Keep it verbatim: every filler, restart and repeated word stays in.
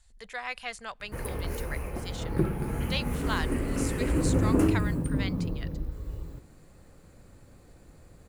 The drag has not been called into requisition. A deep flood with a swift, strong current preventing it.